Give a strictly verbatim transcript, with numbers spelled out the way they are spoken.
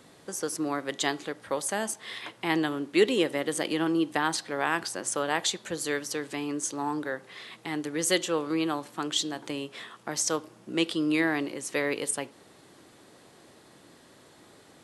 So it's more of a gentler process, and the beauty of it is that you don't need vascular access, so it actually preserves their veins longer, and the residual renal function that they are still making urine is very, it's like